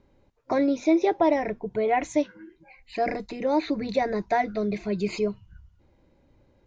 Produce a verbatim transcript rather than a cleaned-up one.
Con licencia para recuperarse, se retiró a su villa natal donde falleció.